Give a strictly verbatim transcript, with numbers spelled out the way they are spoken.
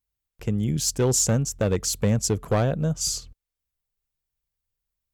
Can you still sense that expansive quietness?